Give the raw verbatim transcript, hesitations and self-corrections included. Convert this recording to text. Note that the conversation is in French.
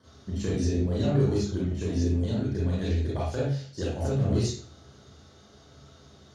mutualiser les moyens, le risque de mutualiser les moyens, le témoignage était parfait, c'est-à-dire qu'en fait on risque